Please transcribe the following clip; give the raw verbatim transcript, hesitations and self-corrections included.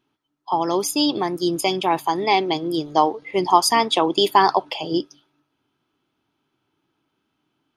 何老師默然正在粉嶺永賢路勸學生早啲返屋企